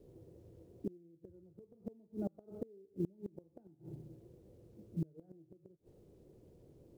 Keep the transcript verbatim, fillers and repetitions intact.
Eh, pero nosotros somos una parte muy importante. La verdad, nosotros